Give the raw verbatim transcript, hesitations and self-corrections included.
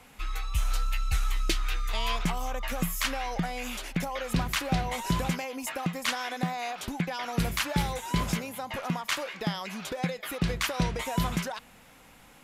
And all the cuss snow ain't cold as my flow. Don't make me stomp this nine and a half boot down on the floor, which means I'm putting my foot down. You better tip it toe because I'm dropping.